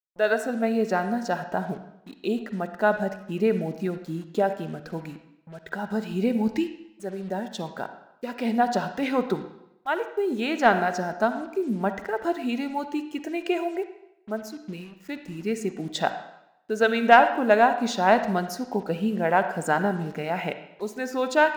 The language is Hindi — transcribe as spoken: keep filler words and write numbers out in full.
दरअसल मैं ये जानना चाहता हूँ कि एक मटका भर हीरे मोतियों की क्या कीमत होगी। मटका भर हीरे मोती? जमींदार चौंका। क्या कहना चाहते हो तुम? मालिक, मैं ये जानना चाहता हूँ कि मटका भर हीरे मोती कितने के होंगे? मनसुख ने फिर धीरे से पूछा। तो जमींदार को लगा कि शायद मनसुख को कहीं गड़ा खजाना मिल गया है। उसने सोचा